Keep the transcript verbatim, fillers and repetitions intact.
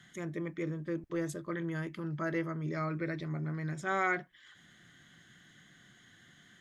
si antes me pierdo, entonces voy a estar con el miedo de que un padre de familia va a volver a llamarme a amenazar.